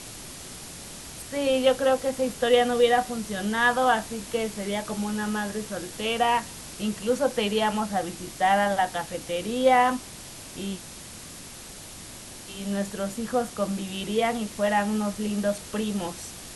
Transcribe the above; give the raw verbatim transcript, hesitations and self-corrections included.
Sí, yo creo que esa historia no hubiera funcionado, así que sería como una madre soltera. Incluso te iríamos a visitar a la cafetería y, y nuestros hijos convivirían y fueran unos lindos primos.